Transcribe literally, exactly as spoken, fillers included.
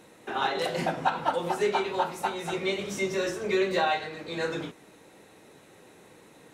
Aile ofise gelip ofiste yüz yirmi yedi kişinin çalıştığını görünce ailenin inadı bir